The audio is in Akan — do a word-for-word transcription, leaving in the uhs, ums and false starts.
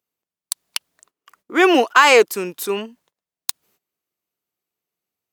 Rim ayɛ tuntum.